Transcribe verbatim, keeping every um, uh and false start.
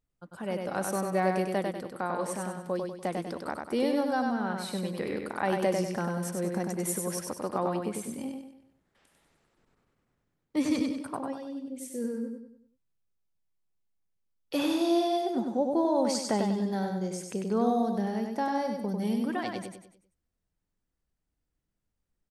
彼と遊んであげたりとか、お散歩行ったりとかっていうのがまあ趣味というか、空いた時間、そういう感じで過ごすことが多いですね。かわいいです。えー、もう保護した犬なんですけど、だいたいごねんぐらいです。